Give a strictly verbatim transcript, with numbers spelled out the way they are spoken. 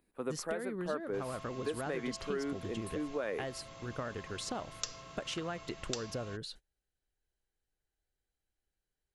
For the, the present reserve, purpose, however, was rather distasteful to Judith, as regarded herself, but she liked it towards others.